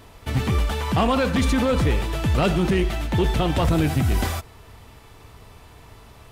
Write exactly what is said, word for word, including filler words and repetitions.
আমাদের দৃষ্টি রয়েছে রাজনৈতিক উত্থান পাথানের দিকে।